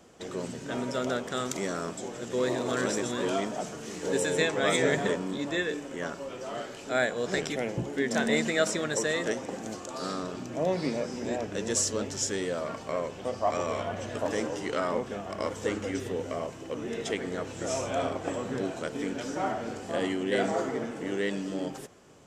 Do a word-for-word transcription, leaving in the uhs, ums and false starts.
Amazon dot com. Yeah. The boy who learns to win. This is him right here. You did it. Yeah. All right. Well, thank you for your time. Anything else you want to say? Okay. Um, I just want to say uh, uh, uh, thank you. Uh, uh, thank you for uh, checking out this uh, book. I think uh, you learn you learn more.